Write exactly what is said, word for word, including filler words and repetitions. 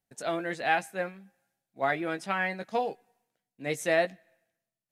Its owners asked them, "Why are you untying the colt?" And they said,